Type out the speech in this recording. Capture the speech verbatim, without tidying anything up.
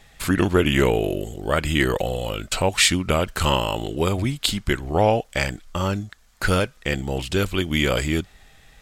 Freedom Radio, right here on talk shoe dot com, where we keep it raw and uncut, and most definitely we are here